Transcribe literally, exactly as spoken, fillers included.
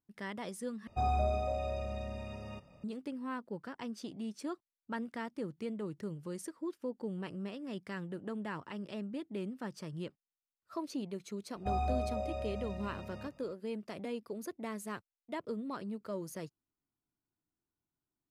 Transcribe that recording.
cá đại dương. Những tinh hoa của các anh chị đi trước, bắn cá Tiểu Tiên đổi thưởng với sức hút vô cùng mạnh mẽ ngày càng được đông đảo anh em biết đến và trải nghiệm. Không chỉ được chú trọng đầu tư trong thiết kế đồ họa và các tựa game tại đây cũng rất đa dạng, đáp ứng mọi nhu cầu giải trí.